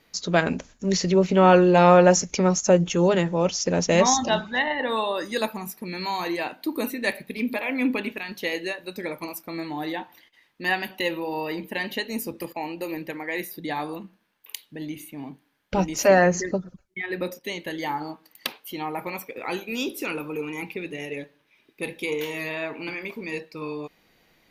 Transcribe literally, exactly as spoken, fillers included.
Stupenda. Ho visto tipo fino alla, alla settima stagione, forse la No, sesta. davvero, io la conosco a memoria. Tu considera che per impararmi un po' di francese, dato che la conosco a memoria, me la mettevo in francese in sottofondo mentre magari studiavo. Bellissimo, bellissimo. Pazzesco. Le battute in italiano. Sì, no, la conosco. All'inizio non la volevo neanche vedere, perché una mia amica mi ha detto